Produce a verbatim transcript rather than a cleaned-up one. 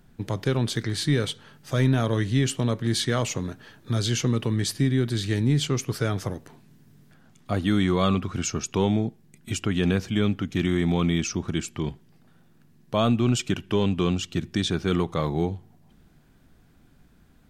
των πατέρων της Εκκλησίας θα είναι αρρωγή στο να πλησιάσουμε, να ζήσουμε το μυστήριο της γεννήσεως του Θεανθρώπου. Αγίου Ιωάννου του Χρυσοστόμου, εις το γενέθλιον του Κυρίου ημών Ιησού Χριστού. Πάντων σκυρτώντων σκυρτής εθέλω καγώ,